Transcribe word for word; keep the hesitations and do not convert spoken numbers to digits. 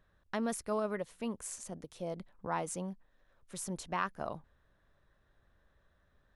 "I must go over to Fink's," said the kid, rising, "for some tobacco."